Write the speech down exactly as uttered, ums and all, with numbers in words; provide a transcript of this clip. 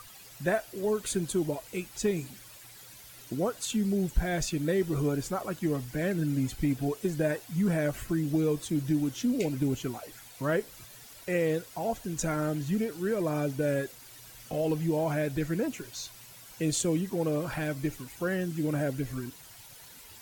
that works until about eighteen. Once you move past your neighborhood, it's not like you're abandoning these people. It's that you have free will to do what you want to do with your life, right? And oftentimes you didn't realize that all of you all had different interests. And so you're going to have different friends. You're going to have different